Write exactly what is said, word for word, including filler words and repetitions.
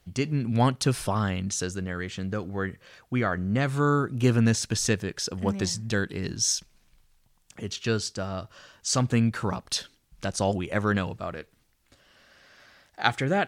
didn't want to find, says the narration, that we're, we are never given the specifics of what yeah. this dirt is. It's just uh, something corrupt. That's all we ever know about it. After that,